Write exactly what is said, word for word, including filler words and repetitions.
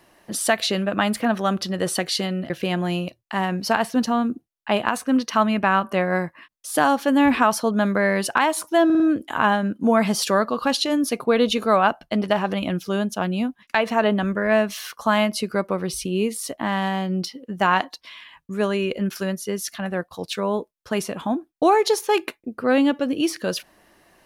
section, but mine's kind of lumped into this section, your family. Um, so I ask them to tell them, I ask them to tell me about their self and their household members. I ask them um, more historical questions, like where did you grow up and did that have any influence on you? I've had a number of clients who grew up overseas, and that really influences kind of their cultural place at home, or just like growing up on the East Coast.